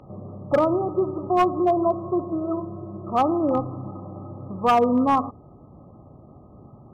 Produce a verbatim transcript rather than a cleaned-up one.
Кроме безбожной наступил конец, война.